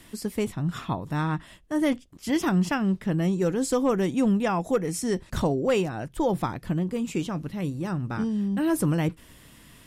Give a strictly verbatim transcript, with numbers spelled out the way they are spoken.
是非常好的啊。那在职场上可能有的时候的用料或者是口味啊做法可能跟学校不太一样吧，嗯，那他怎么来